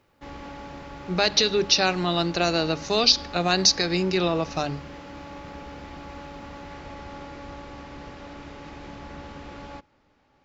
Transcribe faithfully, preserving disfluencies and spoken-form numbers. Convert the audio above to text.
Vaig a dutxar-me a l'entrada de fosc abans que vingui l'elefant.